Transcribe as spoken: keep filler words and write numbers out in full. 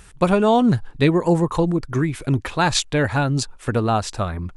But anon they were overcome with grief and clasped their hands for the last time.